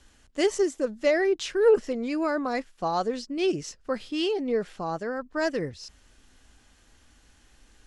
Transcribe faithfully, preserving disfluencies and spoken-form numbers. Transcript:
This is the very truth, and you are my father's niece, for he and your father are brothers."